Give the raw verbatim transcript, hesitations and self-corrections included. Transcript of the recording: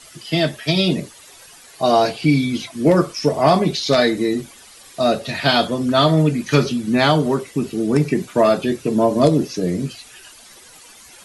campaigning. Uh, he's worked for, I'm excited uh, to have him, not only because he now works with the Lincoln Project, among other things,